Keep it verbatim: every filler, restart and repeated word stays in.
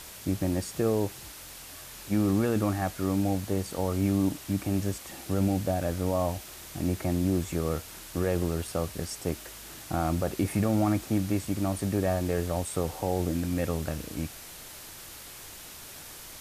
you can still, you really don't have to remove this, or you you can just remove that as well, and you can use your regular selfie stick. Uh, but if you don't want to keep this, you can also do that, and there's also a hole in the middle that you